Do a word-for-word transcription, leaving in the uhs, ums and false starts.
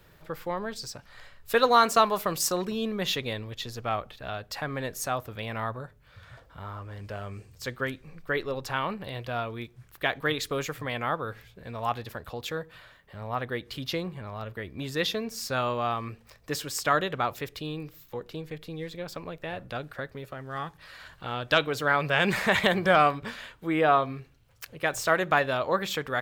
performers. It's a fiddle ensemble from Saline, Michigan, which is about uh, ten minutes south of Ann Arbor. Um, and um, it's a great, great little town, and uh, we've got great exposure from Ann Arbor and a lot of different culture and a lot of great teaching and a lot of great musicians. So um, this was started about fifteen, fourteen, fifteen years ago, something like that. Doug, correct me if I'm wrong. Uh, Doug was around then, and um, we um, it got started by the orchestra director.